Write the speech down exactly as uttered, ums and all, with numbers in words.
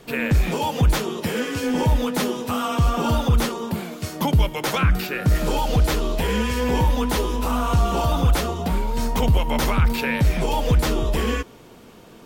umutu umutu umutu kuba babake umutu umutu umutu kuba babake umutu